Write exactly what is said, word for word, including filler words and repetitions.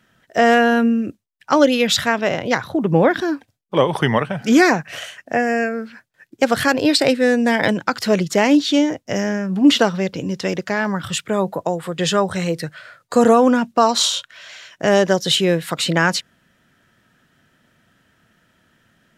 Um, allereerst gaan we... Ja, goedemorgen. Hallo, goedemorgen. Ja, uh, ja, we gaan eerst even naar een actualiteitje. Uh, woensdag werd in de Tweede Kamer gesproken over de zogeheten coronapas. Uh, dat is je vaccinatie.